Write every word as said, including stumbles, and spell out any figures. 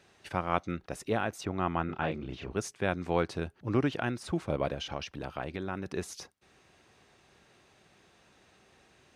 verraten, dass er als junger Mann eigentlich Jurist werden wollte und nur durch einen Zufall bei der Schauspielerei gelandet ist.